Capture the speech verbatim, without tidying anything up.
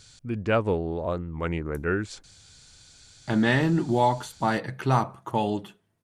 The devil on moneylenders. A man walks by a club called